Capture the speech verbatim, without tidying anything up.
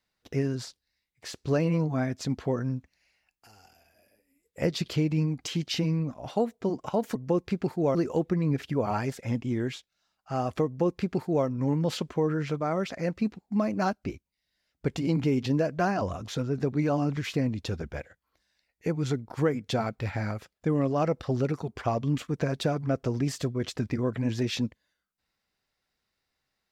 is explaining why it's important, uh, educating, teaching, hopefully, hopefully both people who are really opening a few eyes and ears, uh, for both people who are normal supporters of ours and people who might not be, but to engage in that dialogue so that, that we all understand each other better. It was a great job to have. There were a lot of political problems with that job, not the least of which that the organization